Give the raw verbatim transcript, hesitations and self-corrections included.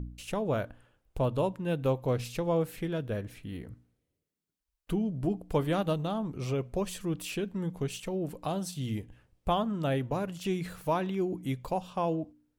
Kościoły podobne do kościoła w Filadelfii. Tu Bóg powiada nam, że pośród siedmiu kościołów Azji Pan najbardziej chwalił i kochał